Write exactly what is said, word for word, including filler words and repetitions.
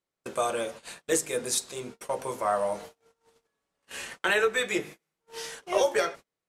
about it. Let's get this thing proper viral. And hello baby, I hope you're